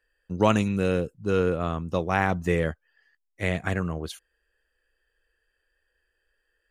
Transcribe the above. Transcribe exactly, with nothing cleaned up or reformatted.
running the the um, the lab there, and I don't know, it was